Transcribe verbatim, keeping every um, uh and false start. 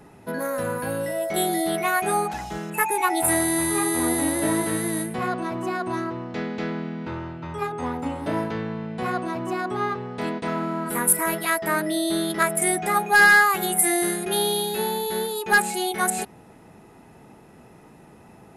前平の桜水ささやかみ松川泉橋の